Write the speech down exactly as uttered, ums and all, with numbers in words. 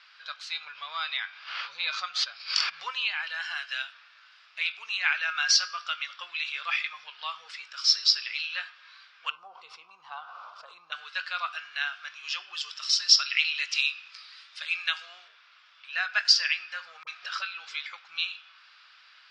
تقسيم الموانع وهي خمسة. بني على هذا أي بني على ما سبق من قوله رحمه الله في تخصيص العلة والموقف منها، فإنه ذكر أن من يجوز تخصيص العلة فإنه لا بأس عنده من تخلف الحكم